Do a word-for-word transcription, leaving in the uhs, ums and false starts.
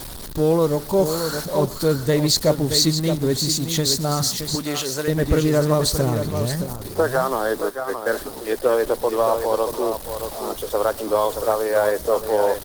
Paul rokoch od Davis Cupu v Sydney dvetisícšestnásť budeš zrejme prvý raz v Austrálii, ne? Tak áno, je to, je to po dva a pol roku, čo sa vrátim do Austrálie a je to po